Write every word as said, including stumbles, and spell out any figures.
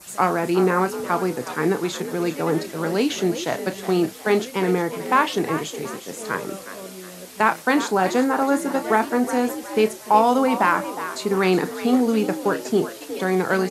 already, now is probably the time that we should really go into the relationship between French and American fashion industries at this time. That French legend that Elizabeth references dates all the way back to the reign of King Louis the fourteenth during the early